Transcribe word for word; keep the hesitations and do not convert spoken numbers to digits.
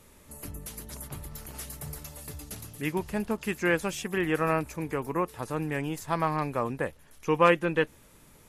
미국 켄터키주에서 십 일 일어난 총격으로 다섯 명이 사망한 가운데 조 바이든 대